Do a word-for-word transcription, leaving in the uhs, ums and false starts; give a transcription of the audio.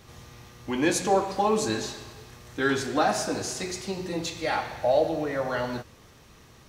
When this door closes, there is less than a sixteenth inch gap all the way around the